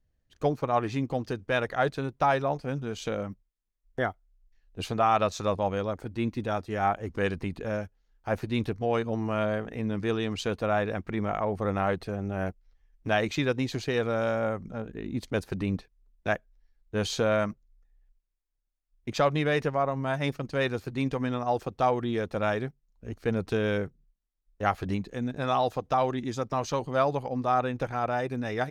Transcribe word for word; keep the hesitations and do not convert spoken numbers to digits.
komt van origine komt dit merk uit in Thailand. Hè? Dus, uh, ja. dus vandaar dat ze dat wel willen. Verdient hij dat? Ja, ik weet het niet. Uh, hij verdient het mooi om uh, in een Williams uh, te rijden en prima over en uit. En, uh, nee, ik zie dat niet zozeer uh, uh, iets met verdient. Nee. Dus uh, ik zou het niet weten waarom uh, een van twee dat verdient om in een Alfa Tauri uh, te rijden. Ik vind het... Uh, Ja, verdiend. En een Alfa Tauri, is dat nou zo geweldig om daarin te gaan rijden? Nee, ja,